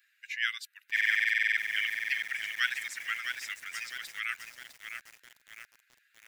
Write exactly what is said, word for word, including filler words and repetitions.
Cuchillo transporte. El objetivo principal esta semana de San Francisco es parar, parar, parar, parar.